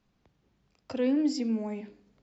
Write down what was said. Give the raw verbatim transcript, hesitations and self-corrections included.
крым зимой